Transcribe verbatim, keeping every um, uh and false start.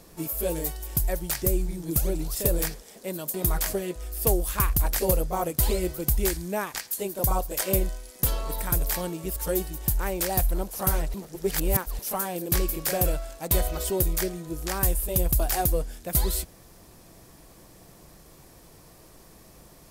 Be feeling. Every day we was really chillin'. And up in my crib, so hot I thought about a kid, but did not think about the end. It's kinda funny, it's crazy. I ain't laughing, I'm crying. But he out trying to make it better. I guess my shorty really was lying, saying forever. That's what she